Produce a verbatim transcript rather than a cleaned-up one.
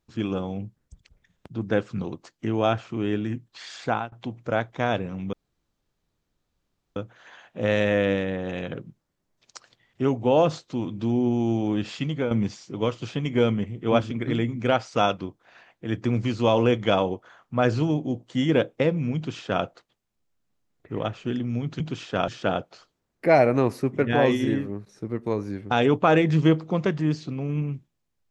vilão do Death Note. Eu acho ele chato pra caramba. É, Eu gosto do Shinigamis. Eu gosto do Shinigami. Eu acho engra- ele é Uhum. engraçado. Ele tem um visual legal. Mas o, o Kira é muito chato. Eu acho ele muito, muito chato, chato. Cara, não, super E aí, plausível, super plausível. aí eu parei de ver por conta disso. Não,